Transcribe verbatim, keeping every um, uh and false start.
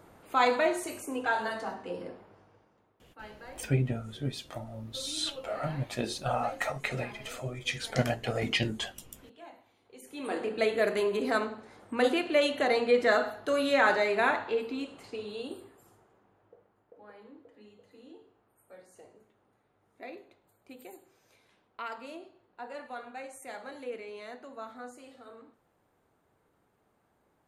Five by six निकालना चाहते हैं। Three dose response parameters are calculated for each experimental agent. ठीक है, इसकी मल्टीप्लाई कर देंगे हम। मल्टीप्लाई करेंगे जब तो ये आ जाएगा eighty three point three three percent, right. ठीक है, आगे अगर वन बाई सेवन ले रहे हैं तो वहां से हम